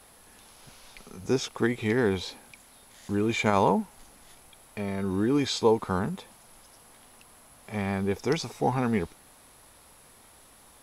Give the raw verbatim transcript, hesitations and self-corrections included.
this creek here is really shallow and really slow current, and if there's a four hundred meter